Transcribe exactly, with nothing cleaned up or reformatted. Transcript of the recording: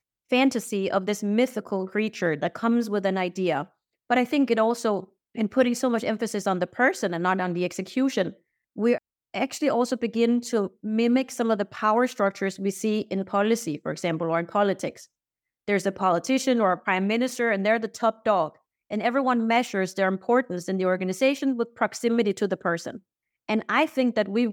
fantasy of this mythical creature that comes with an idea. But I think it also, in putting so much emphasis on the person and not on the execution, we actually also begin to mimic some of the power structures we see in policy, for example, or in politics. There's a politician or a prime minister, and they're the top dog. And everyone measures their importance in the organization with proximity to the person. And I think that we